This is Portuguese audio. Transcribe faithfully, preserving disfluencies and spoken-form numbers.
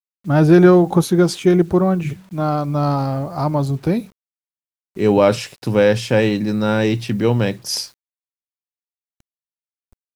Mas ele eu consigo assistir ele por onde? Na, na Amazon tem? Eu acho que tu vai achar ele na H B O Max.